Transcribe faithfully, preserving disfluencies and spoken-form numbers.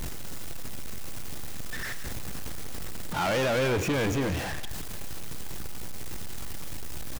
A ver, a ver, decime, decime.